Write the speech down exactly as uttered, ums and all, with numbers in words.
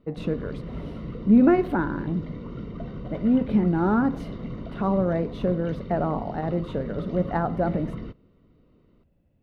sugars. You may find that you cannot tolerate sugars at all, added sugars, without dumping